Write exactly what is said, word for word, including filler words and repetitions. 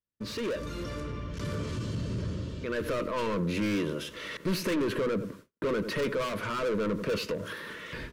see it. And I thought, oh, Jesus, this thing is going to going to take off hotter than a pistol.